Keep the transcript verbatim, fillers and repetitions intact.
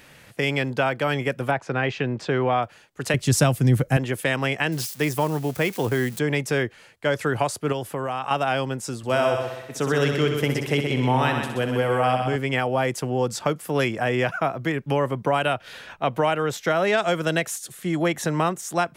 thing and uh, going to get the vaccination to uh, protect yourself and your, and your family and these vulnerable people who do need to go through hospital for uh, other ailments as well. It's a really good thing to keep in mind when we're uh, moving our way towards hopefully a, uh, a bit more of a brighter, a brighter Australia over the next few weeks and months. Lap